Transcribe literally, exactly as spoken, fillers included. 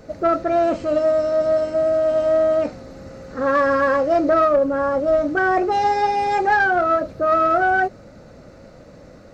Popreșe avem doma, avem bărbe, noci, coi.